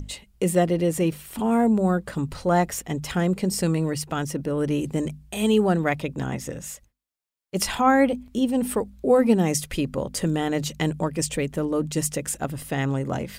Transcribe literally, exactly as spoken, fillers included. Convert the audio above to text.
is that it is a far more complex and time-consuming responsibility than anyone recognizes. It's hard even for organized people to manage and orchestrate the logistics of a family life.